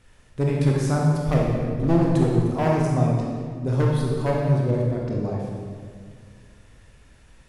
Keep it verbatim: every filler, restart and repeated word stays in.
Then he took Simon's pipe and blew into it with all his might, in the hopes of calling his wife back to life.